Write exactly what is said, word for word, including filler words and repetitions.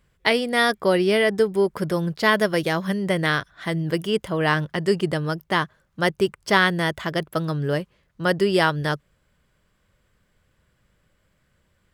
ꯑꯩꯅ ꯀꯣꯔꯤꯌꯔ ꯑꯗꯨꯕꯨ ꯈꯨꯗꯣꯡꯆꯥꯗꯕ ꯌꯥꯎꯍꯟꯗꯅ ꯍꯟꯕꯒꯤ ꯊꯧꯔꯥꯡ ꯑꯗꯨꯒꯤꯗꯃꯛꯇ ꯃꯇꯤꯛ ꯆꯥꯅ ꯊꯥꯒꯠꯄ ꯉꯝꯂꯣꯏ, ꯃꯗꯨ ꯌꯥꯝꯅ